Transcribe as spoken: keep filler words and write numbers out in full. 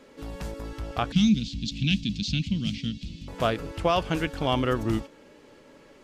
Kongus is connected to central Russia by a twelve hundred kilometer route